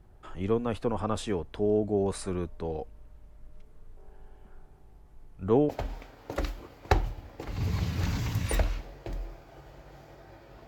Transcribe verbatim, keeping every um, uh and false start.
いろんな人の話を統合すると、ロ